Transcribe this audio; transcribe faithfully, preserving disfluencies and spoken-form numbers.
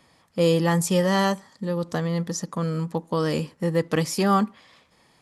eh, la ansiedad, luego también empecé con un poco de, de depresión